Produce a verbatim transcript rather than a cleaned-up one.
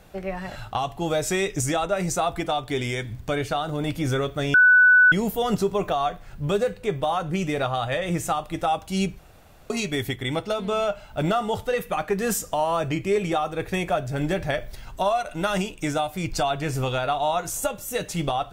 है। आपको वैसे ज्यादा हिसाब किताब के लिए परेशान होने की जरूरत नहीं। यूफोन सुपर कार्ड बजट के बाद भी दे रहा है हिसाब किताब की कोई बेफिक्री, मतलब ना मुख्तलिफ पैकेजेस और डिटेल याद रखने का झंझट है और ना ही इजाफी चार्जेस वगैरह। और सबसे अच्छी बात